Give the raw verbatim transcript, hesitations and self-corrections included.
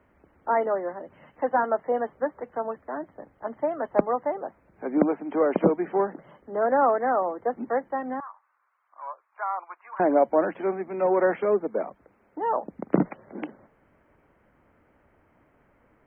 I know you're honey. Because I'm a famous mystic from Wisconsin. I'm famous. I'm real famous. Have you listened to our show before? No, no, no. Just the first time now. Oh, John, would you hang up on her? She doesn't even know what our show's about. No.